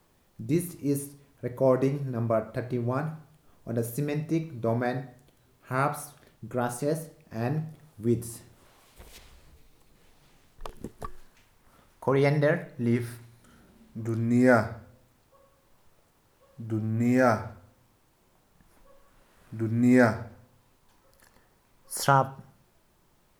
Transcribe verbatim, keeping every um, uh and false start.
This is recording number thirty-one on the semantic domain herbs, grasses, and weeds. Coriander leaf. Dunia. Dunia. Dunia. Shrub.